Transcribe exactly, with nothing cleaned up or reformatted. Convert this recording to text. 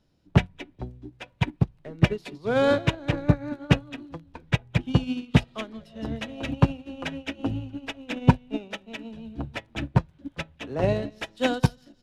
And this world keeps on turning. Let's just